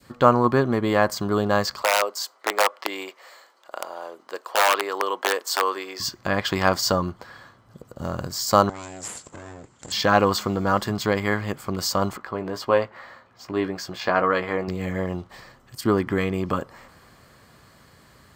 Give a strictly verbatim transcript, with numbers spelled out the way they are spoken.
on a little bit, maybe add some really nice clouds, bring up the uh, the quality a little bit. So these, I actually have some uh, sunrise uh, shadows from the mountains right here, hit from the sun for coming this way. It's leaving some shadow right here in the air, and it's really grainy, but